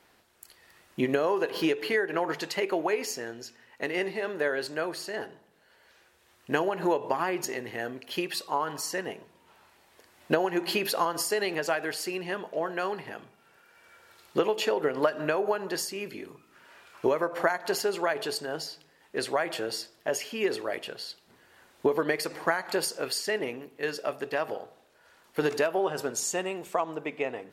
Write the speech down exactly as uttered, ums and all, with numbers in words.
You know that he appeared in order to take away sins, and in him there is no sin. No one who abides in him keeps on sinning. No one who keeps on sinning has either seen him or known him. Little children, let no one deceive you. Whoever practices righteousness is righteous as he is righteous. Whoever makes a practice of sinning is of the devil, for the devil has been sinning from the beginning.